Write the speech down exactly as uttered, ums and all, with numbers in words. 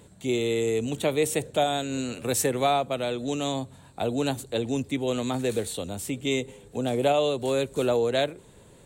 que muchas veces están reservadas para algunos, algunas, algún tipo nomás de personas. Así que un agrado de poder colaborar